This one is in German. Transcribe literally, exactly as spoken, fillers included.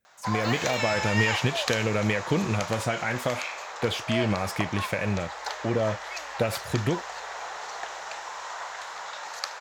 mehr Mitarbeiter, mehr Schnittstellen oder mehr Kunden hat, was halt einfach das Spiel maßgeblich verändert. Oder das Produkt